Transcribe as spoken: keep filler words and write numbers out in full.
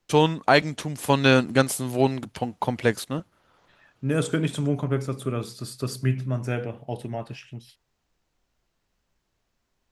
schon Eigentum von dem ganzen Wohnkomplex, ne? Ne, es gehört nicht zum Wohnkomplex dazu, das, das, das mietet man selber automatisch. Das,